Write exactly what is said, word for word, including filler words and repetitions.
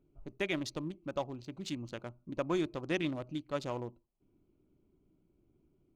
et tegemist on mitmetahulise küsimusega, mida mõjutavad erinevad liiki asjaolud.